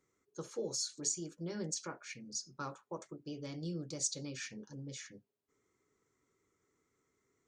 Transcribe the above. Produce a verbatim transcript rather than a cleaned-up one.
The Force received no instructions about what would be their new destination and mission.